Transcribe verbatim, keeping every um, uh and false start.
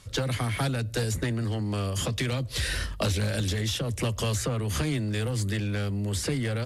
جرحى حالة اثنين منهم خطيرة. أجرى الجيش أطلق صاروخين لرصد المسيرة